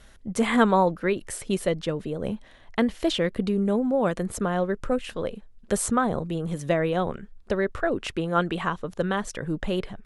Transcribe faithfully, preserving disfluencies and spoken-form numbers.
"Damn all Greeks," he said jovially, and Fisher could do no more than smile reproachfully, the smile being his very own, the reproach being on behalf of the master who paid him.